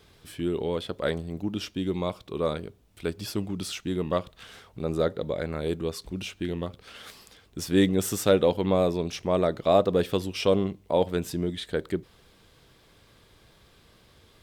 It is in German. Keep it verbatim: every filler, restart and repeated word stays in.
Gefühl, oh, ich habe eigentlich ein gutes Spiel gemacht oder ich habe vielleicht nicht so ein gutes Spiel gemacht und dann sagt aber einer, hey, du hast ein gutes Spiel gemacht. Deswegen ist es halt auch immer so ein schmaler Grat, aber ich versuche schon, auch wenn es die Möglichkeit gibt,